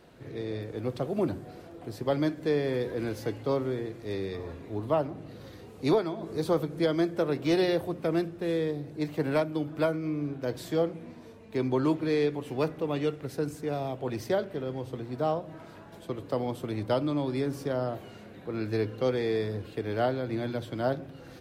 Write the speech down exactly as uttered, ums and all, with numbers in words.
eh, en nuestra comuna, principalmente en el sector eh, urbano. Y bueno, eso efectivamente requiere justamente ir generando un plan de acción que involucre, por supuesto, mayor presencia policial, que lo hemos solicitado. Nosotros estamos solicitando una audiencia con el director eh, general a nivel nacional